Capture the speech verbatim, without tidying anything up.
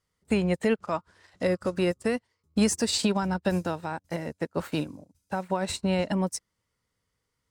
i nie tylko kobiety, jest to siła napędowa tego filmu. Ta właśnie emocjonalna